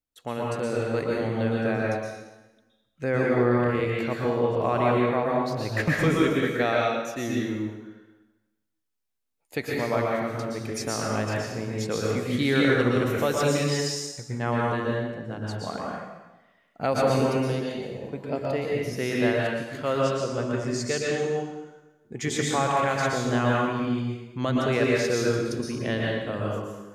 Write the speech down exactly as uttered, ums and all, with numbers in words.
Just wanted to let you all know that there were a couple of audio problems. I completely forgot to fix my microphone to make it sound nice and clean. So if you hear a little bit of fuzziness every now and then, then that's why. I also wanted to make a quick update and say that because of my busy schedule, the Juicer Podcast will now be monthly episodes until the end of